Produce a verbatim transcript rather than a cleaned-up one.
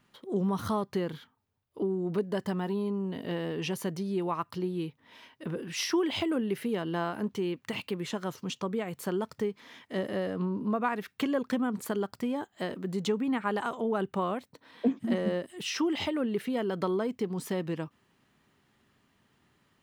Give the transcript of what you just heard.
ومخاطر وبدها تمارين جسدية وعقلية. شو الحلو اللي فيها؟ لا أنت بتحكي بشغف مش طبيعي. تسلقتي ما بعرف كل القمم تسلقتيها، بدي تجاوبيني على أول بارت. شو الحلو اللي فيها اللي ضليتي مثابرة؟